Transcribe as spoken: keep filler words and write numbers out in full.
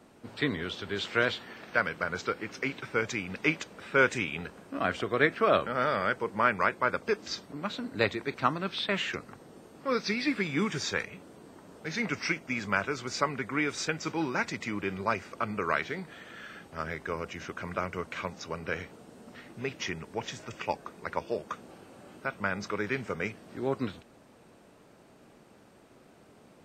Continues to distress. Damn it, Bannister, it's eight thirteen. eight thirteen. Oh, I've still got eight twelve. Ah, I put mine right by the pips. We mustn't let it become an obsession. Well, it's easy for you to say. They seem to treat these matters with some degree of sensible latitude in life underwriting. My God, you should come down to accounts one day. Machin watches the clock like a hawk. That man's got it in for me. You oughtn't